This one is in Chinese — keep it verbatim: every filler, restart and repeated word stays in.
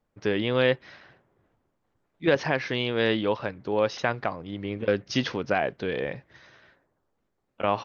对，因为粤菜是因为有很多香港移民的基础在，对，然